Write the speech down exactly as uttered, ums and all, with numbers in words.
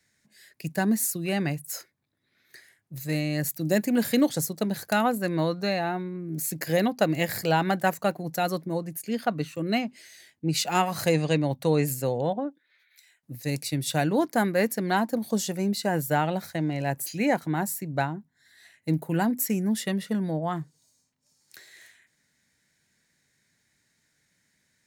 כיתה מסוימת. והסטודנטים לחינוך שעשו את המחקר הזה מאוד היה סקרן אותם, איך, למה דווקא הקבוצה הזאת מאוד הצליחה, בשונה משאר החבר'ה מאותו אזור, וכשהם שאלו אותם בעצם, מה אתם חושבים שעזר לכם להצליח, מה הסיבה? הם כולם ציינו שם של מורה.